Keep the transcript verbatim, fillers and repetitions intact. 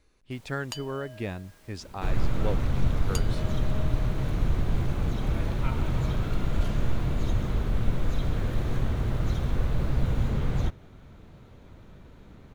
He turned to her again, his eyes glowing with hers.